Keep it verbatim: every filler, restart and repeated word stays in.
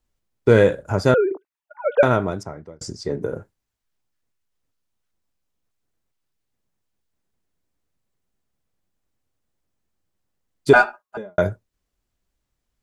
对，好像好像还蛮长一段时间的。就对啊，